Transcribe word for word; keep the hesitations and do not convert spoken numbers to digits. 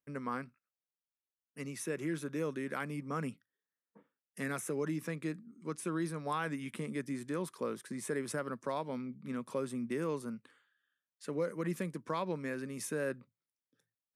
friend of mine, and he said, here's the deal, dude. I need money. And I said, what do you think it, what's the reason why that you can't get these deals closed? Because he said he was having a problem, you know, closing deals. And so what, what do you think the problem is? And he said,